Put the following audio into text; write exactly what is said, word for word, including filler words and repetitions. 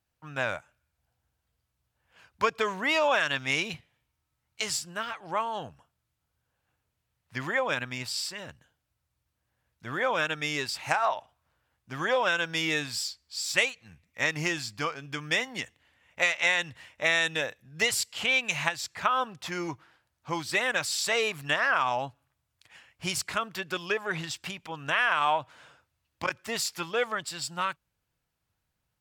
from there. But the real enemy is not Rome. The real enemy is sin. The real enemy is hell. The real enemy is Satan and his do- dominion. And, and, and uh, this king has come to, Hosanna, save now. He's come to deliver his people now, but this deliverance is not